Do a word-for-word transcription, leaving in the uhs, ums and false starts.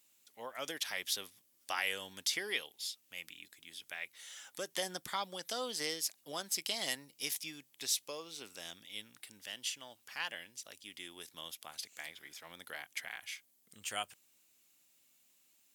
or other types of biomaterials. Maybe you could use a bag. But then the problem with those is, once again, if you dispose of them in conventional patterns, like you do with most plastic bags where you throw them in the gra- trash. And drop